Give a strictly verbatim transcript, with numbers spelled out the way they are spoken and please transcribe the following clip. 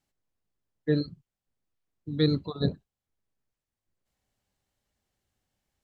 Bill, बिल्कुल।